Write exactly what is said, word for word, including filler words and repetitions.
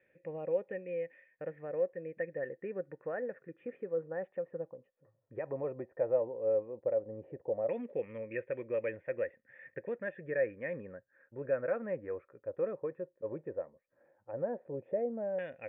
поворотами, разворотами и так далее. Ты вот буквально, включив его, знаешь, чем все закончится. Я бы, может быть, сказал, правда, не ситком, а ромком, но я с тобой глобально согласен. Так вот, наша героиня Амина, благонравная девушка, которая хочет выйти замуж. Она случайно